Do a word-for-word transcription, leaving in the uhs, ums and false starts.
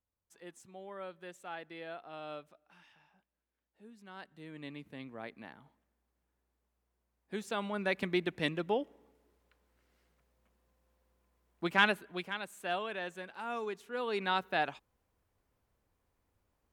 It's more of this idea of who's not doing anything right now? Who's someone that can be dependable? We kind of we kind of sell it as an, oh, it's really not that hard.